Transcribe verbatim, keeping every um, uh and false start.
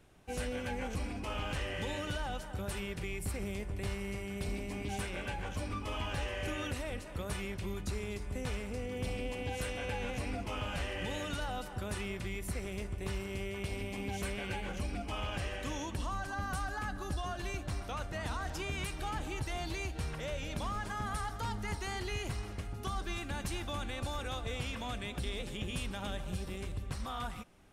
ମୁଁ ଲଭ୍ କରିବି ସେତେ ତୁ ହେଟ୍ କରିବୁ ଯେତେ ମୁଁ ଲଭ୍ କରିବି ସେତେ ତୁ ଭଲ ଲାଗୁ ବୋଲି ତତେ ଆଜି କହିଦେଲି ଏଇ ମନ ତତେ ଦେଲି ତୋ ବିନା ଜୀବନେ ମୋର ଏଇ ମନେ କେହି ନାହିଁ ରେ ମାହି।